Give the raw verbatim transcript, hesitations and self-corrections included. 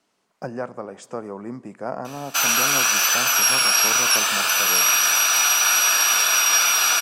Al llarg de la història olímpica han anat canviant les distàncies a recórrer pels marxadors.